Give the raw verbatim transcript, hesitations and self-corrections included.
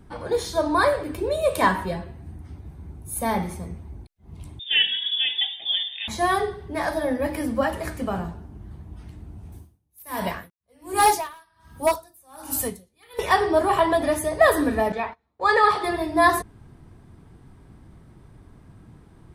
ونشرب ماء بكمية كافية. سادسا، عشان نقدر نركز بوقت الاختبارات. سابعا، المراجعة وقت صلاة الفجر، يعني قبل ما نروح على المدرسة لازم نراجع، وأنا واحدة من الناس